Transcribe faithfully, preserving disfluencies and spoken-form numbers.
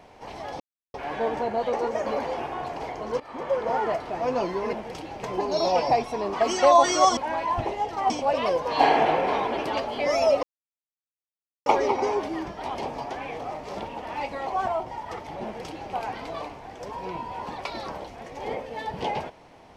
I know, you're a casing and they never carried